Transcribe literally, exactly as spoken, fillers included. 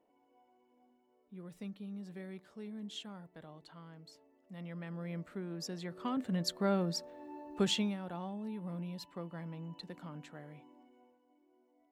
Your thinking is very clear and sharp at all times, and your memory improves as your confidence grows, pushing out all erroneous programming to the contrary.